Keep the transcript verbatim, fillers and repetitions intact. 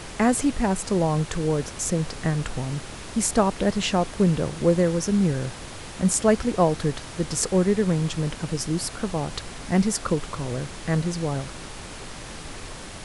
As he passed along towards Saint Antoine, he stopped at a shop window where there was a mirror, and slightly altered the disordered arrangement of his loose cravat, and his coat collar, and his wile.